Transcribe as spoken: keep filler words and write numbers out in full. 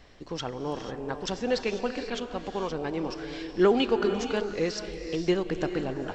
Al honor, en acusaciones que en cualquier caso tampoco nos engañemos, lo único que buscan es el dedo que tape la luna.